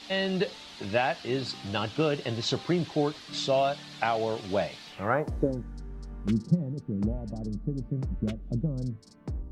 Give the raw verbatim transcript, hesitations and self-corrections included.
And that is not good, and the Supreme Court saw it our way. All right? So you can, if you're a law-abiding citizen, get a gun.